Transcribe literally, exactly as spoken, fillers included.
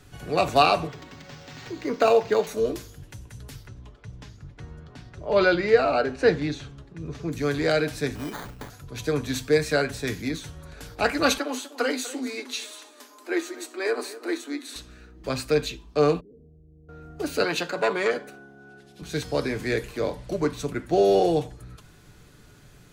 um lavabo, um quintal aqui ao fundo. Olha, ali é a área de serviço. No fundinho ali é a área de serviço. Nós temos dispensa e área de serviço. Aqui nós temos três suítes. Três suítes plenas, três suítes bastante amplas. Um excelente acabamento. Vocês podem ver aqui, ó, cuba de sobrepor.